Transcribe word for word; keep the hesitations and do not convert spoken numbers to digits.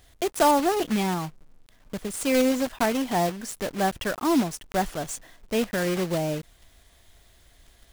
"It's all right now." With a series of hearty hugs that left her almost breathless, they hurried away.